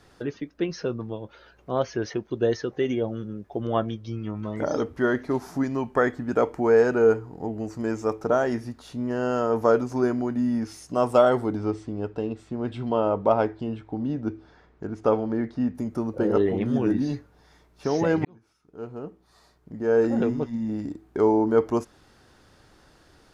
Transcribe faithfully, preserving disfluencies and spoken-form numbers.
Eu fico pensando, mano, nossa, se eu pudesse eu teria um como um amiguinho, mas... Cara, pior que eu fui no Parque Ibirapuera alguns meses atrás e tinha vários lêmures nas árvores, assim, até em cima de uma barraquinha de comida. Eles estavam meio que tentando pegar comida ali. Tinha um lêmures. Uhum. E aí Caramba. eu me aproximei